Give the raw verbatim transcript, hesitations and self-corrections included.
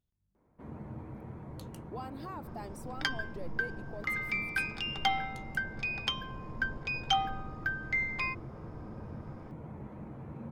One half times one hundred dey equal to fifty.